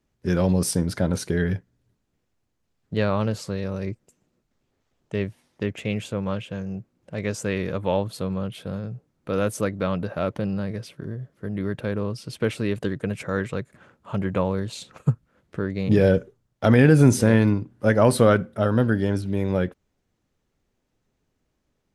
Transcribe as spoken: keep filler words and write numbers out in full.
It almost seems kind of scary. Yeah, honestly, like they've they've changed so much and I guess they evolved so much. Uh, but that's like bound to happen, I guess, for for newer titles, especially if they're gonna charge like one hundred dollars per game. Yeah. I mean, it is Yeah. insane. Like also I I remember games being like